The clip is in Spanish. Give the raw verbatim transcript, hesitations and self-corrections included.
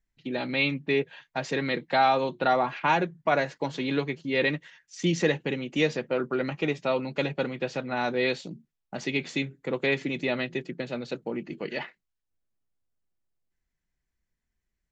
tranquilamente, hacer mercado, trabajar para conseguir lo que quieren, si se les permitiese, pero el problema es que el Estado nunca les permite hacer nada de eso. Así que sí, creo que definitivamente estoy pensando en ser político ya.